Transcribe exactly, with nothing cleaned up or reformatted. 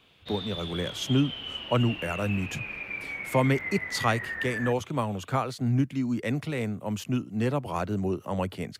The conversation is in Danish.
bund i regulær snyd, og nu er der nyt. For med et træk gav norske Magnus Carlsen nyt liv i anklagen om snyd netop rettet mod amerikanske